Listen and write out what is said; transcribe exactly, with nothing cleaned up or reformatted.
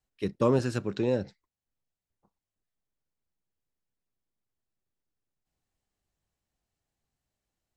que tomes esa oportunidad.